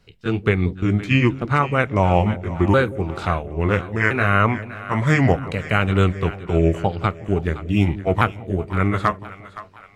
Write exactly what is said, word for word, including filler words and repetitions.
ซึ่งเป็นพื้นที่สภาพแวดล้อมเป็นไปด้วยขุนเขาและแม่น้ำทำให้เหมาะแก่การเจริญเติบโตของผักกูดอย่างยิ่งเพราะผักกูดนั้นนะครับ